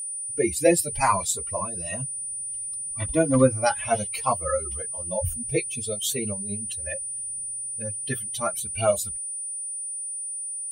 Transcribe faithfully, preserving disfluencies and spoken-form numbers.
B. So there's the power supply there. I don't know whether that had a cover over it or not. From pictures I've seen on the internet, there are different types of power supply.